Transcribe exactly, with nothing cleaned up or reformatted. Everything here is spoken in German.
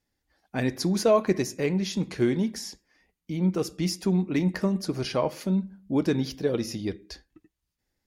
Eine Zusage des englischen Königs, ihm das Bistum Lincoln zu verschaffen, wurde nicht realisiert.